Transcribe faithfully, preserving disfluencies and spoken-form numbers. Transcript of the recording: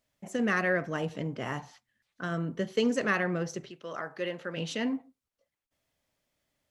It's a matter of life and death. Um, the things that matter most to people are good information,